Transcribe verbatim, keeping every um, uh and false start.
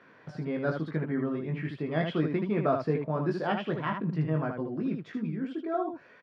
game. That's what's going to be really interesting. Actually, thinking about Saquon, this actually happened to him, I believe, two years ago.